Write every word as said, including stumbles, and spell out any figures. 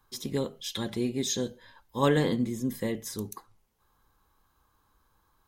wichtige strategische Rolle in diesem Feldzug.